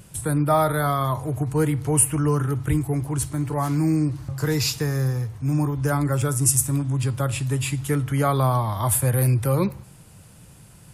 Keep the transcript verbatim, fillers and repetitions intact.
Suspendarea ocupării posturilor prin concurs pentru a nu crește numărul de angajați din sistemul bugetar și deci și cheltuiala aferentă.